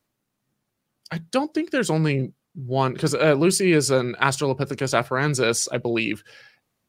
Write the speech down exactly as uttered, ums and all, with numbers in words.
I don't think there's only one, because uh, Lucy is an Australopithecus afarensis, I believe.